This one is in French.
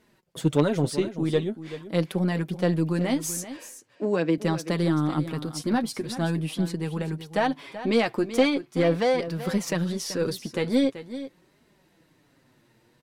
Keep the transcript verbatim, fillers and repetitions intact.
Ce tournage, on sait où il a lieu ? Elle tournait à l'hôpital de Gonesse, où avait été installé un, un plateau de cinéma, puisque le scénario du film se déroule à l'hôpital. Mais à côté, il y avait de vrais services hospitaliers.